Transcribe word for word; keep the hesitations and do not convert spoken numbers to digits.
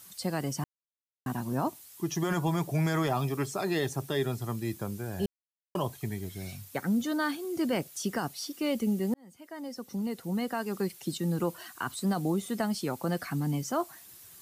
부채가 되지 않아라고요? 그 주변에 보면 공매로 양주를 싸게 샀다 이런 사람들이 있던데 이건 어떻게 매겨져요? 양주나 핸드백, 지갑, 시계 등등은 세관에서 국내 도매 가격을 기준으로 압수나 몰수 당시 여건을 감안해서